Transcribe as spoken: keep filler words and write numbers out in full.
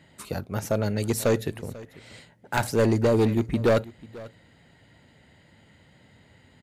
کرد. مثلا اگه سایتتون افضلی دبلیو پی دات